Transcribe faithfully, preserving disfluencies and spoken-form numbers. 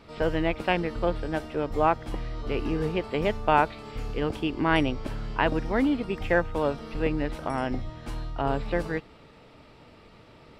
So the next time you're close enough to a block that you hit the hitbox, it'll keep mining. I would warn you to be careful of doing this on uh, servers